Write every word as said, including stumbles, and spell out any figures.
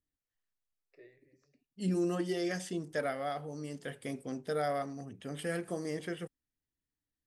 Qué difícil. Y uno llega sin trabajo mientras que encontrábamos. Entonces al comienzo eso